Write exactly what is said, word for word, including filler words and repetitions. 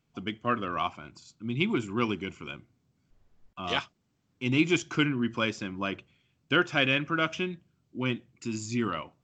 a big part of their offense. I mean, he was really good for them. Uh, yeah. And they just couldn't replace him. Like, their tight end production went to zero